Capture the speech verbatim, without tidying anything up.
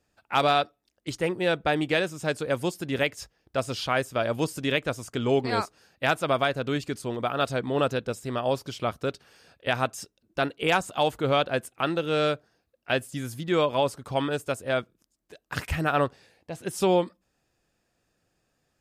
Aber ich denke mir, bei Miguel ist es halt so, er wusste direkt, dass es scheiß war. Er wusste direkt, dass es gelogen ja. ist. Er hat es aber weiter durchgezogen. Über anderthalb Monate hat das Thema ausgeschlachtet. Er hat dann erst aufgehört, als andere, als dieses Video rausgekommen ist, dass er, ach, keine Ahnung, das ist so,